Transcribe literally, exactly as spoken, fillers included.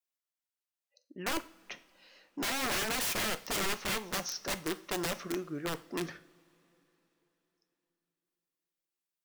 Lort, nå er det svært å få vasket bort denne flugelorten.